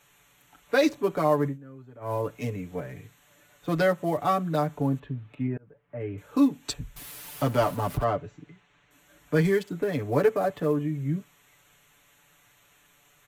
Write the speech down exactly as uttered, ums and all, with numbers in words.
Facebook already knows it all anyway. So therefore, I'm not going to give a hoot about my privacy. But here's the thing. What if I told you you